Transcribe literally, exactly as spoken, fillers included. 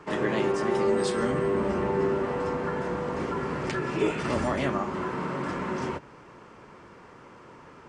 The grenades. Anything in this room? Oh, more ammo.